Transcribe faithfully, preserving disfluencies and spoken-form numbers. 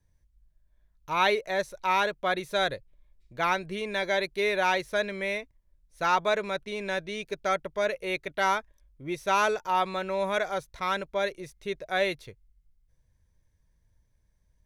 ISR परिसर, गांधीनगर के रायसनमे, साबरमती नदीक तट पर एकटा विशाल आ मनोहर स्थान पर स्थित अछि।